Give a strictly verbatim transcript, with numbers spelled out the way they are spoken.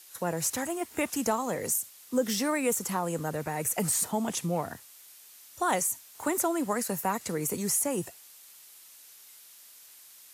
sweater starting at fifty dollars, luxurious Italian leather bags, and so much more. Plus, Quince only works with factories that use safe,